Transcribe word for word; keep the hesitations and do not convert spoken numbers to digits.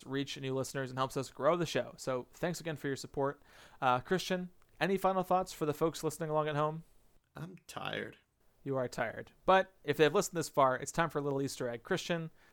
reach new listeners and helps us grow the show. So thanks again for your support. Uh, Christian, any final thoughts for the folks listening along at home? I'm tired. You are tired. But if they've listened this far, it's time for a little Easter egg. Christian,